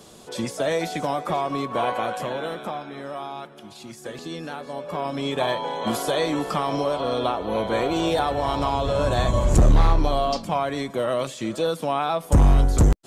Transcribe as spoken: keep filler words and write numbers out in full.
She say she gonna call me back, I told her call me Rocky. She say she not gonna call me that. You say you come with a lot, well baby I want all of that. Her mama a party girl, she just wanna have fun too.